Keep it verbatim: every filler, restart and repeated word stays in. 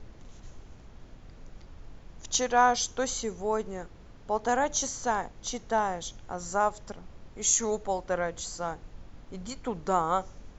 вчера что сегодня полтора часа читаешь а завтра еще полтора часа иди туда